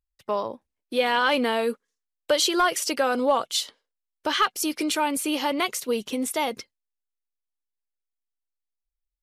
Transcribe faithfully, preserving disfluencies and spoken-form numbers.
Yeah, I know, but she likes to go and watch. Perhaps you can try and see her next week instead.